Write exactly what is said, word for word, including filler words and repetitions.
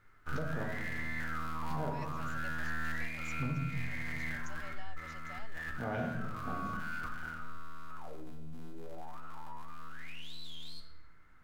D'accord. Ah, ouais, enfin, ça dépend ce que tu fais, mais c'est mmh. plus mozzarella végétale. Ouais. ouais.